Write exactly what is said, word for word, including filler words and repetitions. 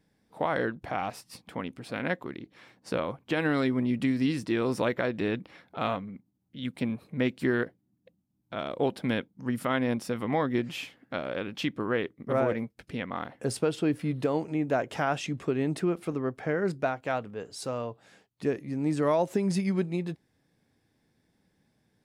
acquired past twenty percent equity. So generally, when you do these deals like I did, um, you can make your uh, ultimate refinance of a mortgage uh, at a cheaper rate, avoiding right. P M I. Especially if you don't need that cash you put into it for the repairs, back out of it. So and these are all things that you would need to